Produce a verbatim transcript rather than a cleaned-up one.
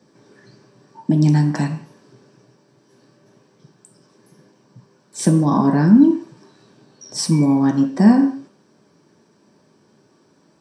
menyenangkan. Semua orang, semua wanita